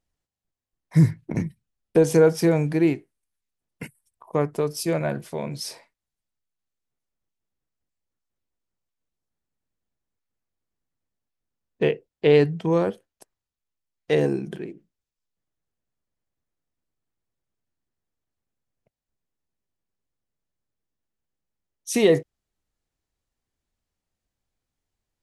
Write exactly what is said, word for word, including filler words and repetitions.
Tercera opción, Grid. Cuarta opción, Alphonse. De Edward Elric. Sí, el